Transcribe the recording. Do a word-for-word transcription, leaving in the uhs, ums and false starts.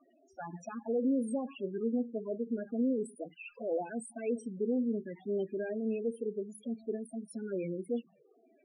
wsparcia, ale nie zawsze z różnych powodów ma to miejsce. Szkoła staje się drugim takim naturalnym jego środowiskiem, w którym funkcjonuje. Myślę,